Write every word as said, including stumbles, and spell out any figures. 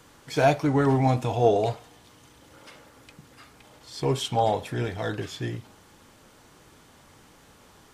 exactly where we want the hole. So small it's really hard to see.